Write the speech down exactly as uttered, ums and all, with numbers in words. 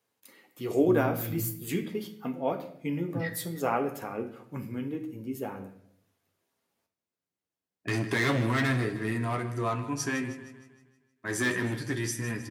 Die Roda fließt südlich am Ort hinüber zum Saaletal und mündet in die Saale. A gente pega amor, né, velho? Aí na hora de doar não consegue. Mas é, é muito triste, né?